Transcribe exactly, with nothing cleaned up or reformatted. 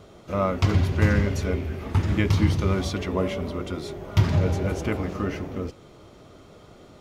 uh, good experience and he gets used to those situations, which is that's, that's definitely crucial because